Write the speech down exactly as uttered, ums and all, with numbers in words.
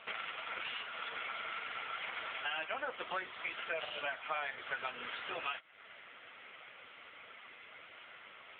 I don't have the blade speed set up to that high because I'm still not